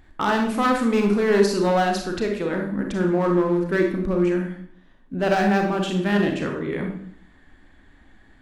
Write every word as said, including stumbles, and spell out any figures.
"I'm far from being clear as to the last particular," returned Mortimer with great composure, "that I have much advantage over you."